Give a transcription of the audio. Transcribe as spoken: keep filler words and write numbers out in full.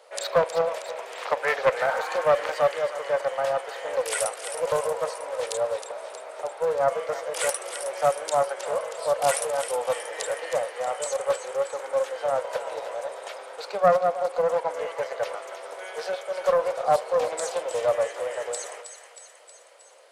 इसको आपको कंप्लीट करना है। उसके बाद में साथ ही आपको क्या करना है, यहाँ पे स्पिन लगेगा, वो दो दो का स्पिन लगेगा भाई। आपको यहाँ पे दस में एक साथ भी मार सकते हो और आपको यहाँ दो का मिलेगा, ठीक है। यहाँ पे मेरे पास जीरो तो मेरे हमेशा आठ कर दिया मैंने। उसके बाद में आपको करो को कंप्लीट कैसे करना, जैसे स्पिन करोगे तो आपको इनमें से मिलेगा भाई कोई ना कोई।